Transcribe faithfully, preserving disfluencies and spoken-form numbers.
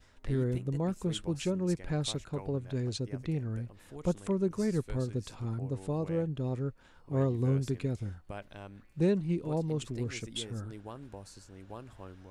period, the Marquis will generally pass a couple of days at the deanery, but for the greater part of the time the father and daughter are alone together. Then he almost worships her.